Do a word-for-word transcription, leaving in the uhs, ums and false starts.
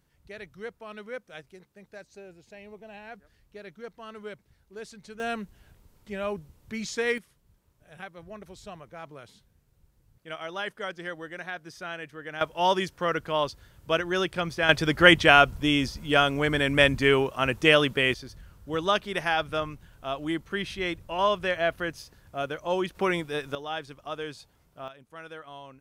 Get a grip on the rip. I can think that's uh, the saying we're going to have. Yep. Get a grip on the rip. Listen to them. You know, be safe and have a wonderful summer. God bless. You know, our lifeguards are here. We're going to have the signage. We're going to have all these protocols. But it really comes down to the great job these young women and men do on a daily basis. We're lucky to have them. Uh, we appreciate all of their efforts. Uh, they're always putting the, the lives of others uh, in front of their own.